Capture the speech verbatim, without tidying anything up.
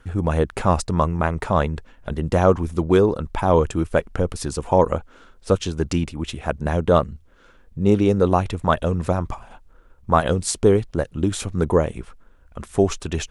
whom I had cast among mankind, and endowed with the will and power to effect purposes of horror, such as the deed which he had now done, nearly in the light of my own vampire, my own spirit let loose from the grave, and forced to destroy